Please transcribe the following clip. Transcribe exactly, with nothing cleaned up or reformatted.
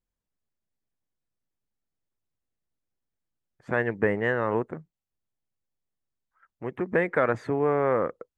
Saindo bem, né, na luta. Muito bem, cara. Sua.